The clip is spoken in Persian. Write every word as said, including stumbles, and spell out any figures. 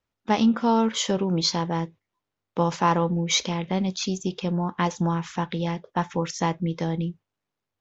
و این کار شروع می شود با فراموش کردن چیزی که ما از موفقیت و فرصت می دانیم.